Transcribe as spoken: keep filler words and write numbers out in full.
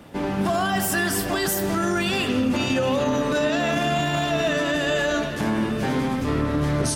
Voices whispering me over.